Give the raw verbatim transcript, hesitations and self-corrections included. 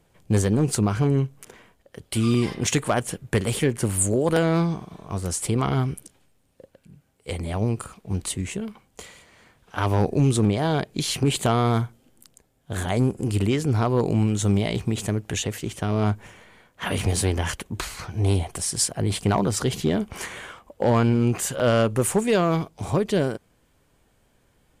eine Sendung zu machen, die ein Stück weit belächelt wurde, also das Thema Ernährung und Psyche. Aber umso mehr ich mich da rein gelesen habe, umso mehr ich mich damit beschäftigt habe, habe ich mir so gedacht, pff, nee, das ist eigentlich genau das Richtige. Und äh, bevor wir heute